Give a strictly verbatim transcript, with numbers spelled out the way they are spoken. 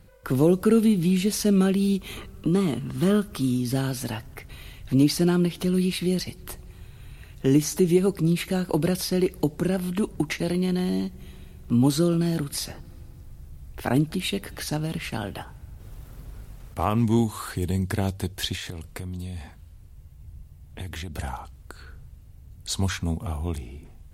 K Volkerovi víže se malý, ne, velký zázrak, v nějž se nám nechtělo již věřit. Listy v jeho knížkách obracely opravdu učerněné, mozolné ruce. František Xaver Šalda. Pán Bůh jedenkrát přišel ke mně, jak žebrák, s mošnou a holí.